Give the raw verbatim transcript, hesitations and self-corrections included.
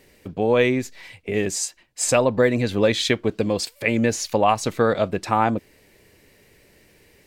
The boys is celebrating his relationship with the most famous philosopher of the time.